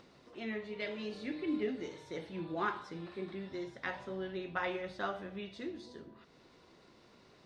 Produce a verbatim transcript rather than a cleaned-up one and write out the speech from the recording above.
energy, that means you can do this if you want to. You can do this absolutely by yourself if you choose to.